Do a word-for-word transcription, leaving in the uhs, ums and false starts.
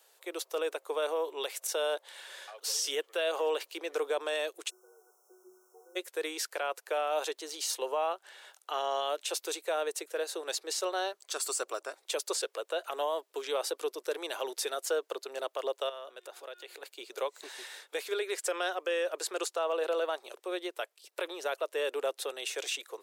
Dostali takového lehce sjetého lehkými drogami učitele, který zkrátka řetězí slova a často říká věci, které jsou nesmyslné. Často se plete? Často se plete, ano, používá se proto termín halucinace, proto mě napadla ta metafora těch lehkých drog. Ve chvíli, kdy chceme, aby, aby jsme dostávali relevantní odpovědi, tak první základ je dodat co nejširší kontext.